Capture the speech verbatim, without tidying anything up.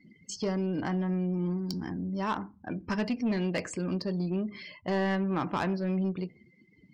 die an einem ja, Paradigmenwechsel unterliegen, ähm, vor allem so im Hinblick